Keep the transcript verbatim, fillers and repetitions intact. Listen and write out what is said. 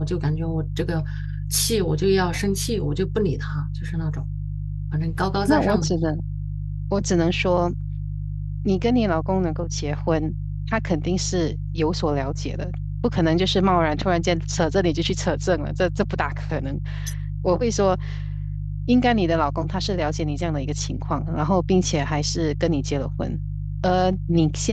我就感觉我这个气我就要生气，我就不理他，就是那种，反正高高那在上的。我只能我只能说，你跟你老公能够结婚，他肯定是有所了解的，不可能就是贸然突然间扯这里就去扯证了，这这不大可能。我会说，应该你的老公他是了解你这样的一个情况，然后并且还是跟你结了婚，而你现